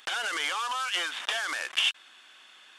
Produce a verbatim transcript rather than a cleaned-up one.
Enemy armor is damaged.